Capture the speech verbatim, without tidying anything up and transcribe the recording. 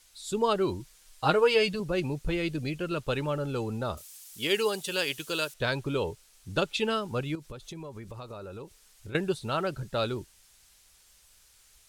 సుమారు అరవై ఐదు బై ముప్పై ఐదు మీటర్ల పరిమాణంలో ఉన్న ఏడు అంచెల ఇటుకల ట్యాంకులో దక్షిణ మరియు పశ్చిమ విభాగాలలో రెండు స్నానఘట్టాలు